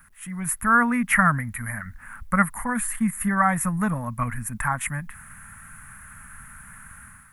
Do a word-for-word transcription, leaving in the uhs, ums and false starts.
She was thoroughly charming to him, but of course he theorized a little about his attachment.